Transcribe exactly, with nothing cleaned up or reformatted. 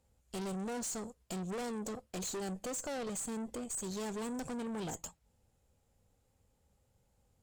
El hermoso, el blondo, el gigantesco adolescente seguía hablando con el mulato.